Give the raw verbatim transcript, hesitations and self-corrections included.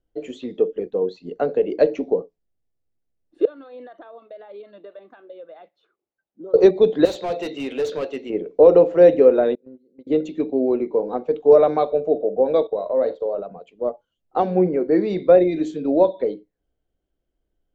Accu s'il te plaît toi aussi ankadi accu quoi. Non, écoute, laisse-moi te dire, laisse-moi te dire. Odo frère la yenti ko woli ko en fait ko wala ma ko ko gonga quoi. All right, so wala ma tu vois. Amunyo be wi bari rusundu wakay.